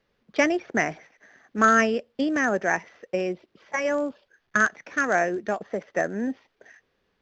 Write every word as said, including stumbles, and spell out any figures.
Jenny Smith. My email address is sales at caro dot systems.